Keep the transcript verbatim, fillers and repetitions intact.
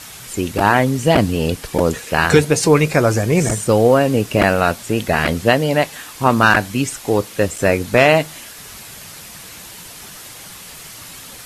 cigány zenét hozzá. Közben szólni kell a zenének? Szólni kell a cigány zenének. Ha már diszkót teszek be,